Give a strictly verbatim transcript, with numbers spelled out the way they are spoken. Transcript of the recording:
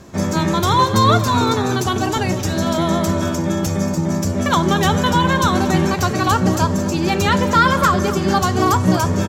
Figlia mia che sta la salvia, si la vai